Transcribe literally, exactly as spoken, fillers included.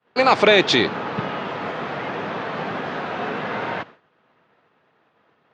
Ali na frente.